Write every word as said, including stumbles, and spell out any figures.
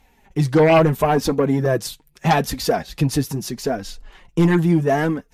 is go out and find somebody that's had success, consistent success. Interview them,